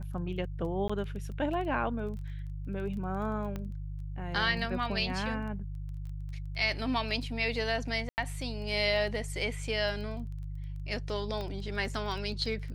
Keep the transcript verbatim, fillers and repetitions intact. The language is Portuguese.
a família toda, foi super legal, meu, meu irmão, é, Ai, meu normalmente, cunhado. É, normalmente meu Dia das Mães é assim, é, desse, esse ano eu tô longe, mas normalmente